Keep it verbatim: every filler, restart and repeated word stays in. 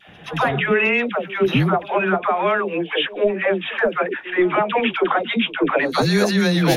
Faut pas gueuler, parce que tu vas prendre la parole, on, on, c'est vingt ans que je te pratique, je te connais pas. Vas-y, vas-y, vas-y.